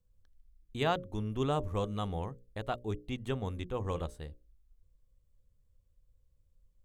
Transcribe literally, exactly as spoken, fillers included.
ইয়াত গুণ্ডোলাভ হ্ৰদ নামৰ এটা ঐতিহ্যমণ্ডিত হ্ৰদ আছে।